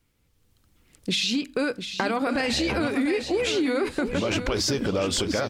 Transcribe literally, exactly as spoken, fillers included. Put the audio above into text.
J E. Alors, bah, J E U ou J E. Moi, je pensais que dans ce cas,